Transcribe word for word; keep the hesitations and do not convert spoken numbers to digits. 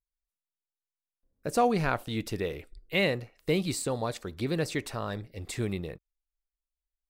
That's all we have for you today, and thank you so much for giving us your time and tuning in.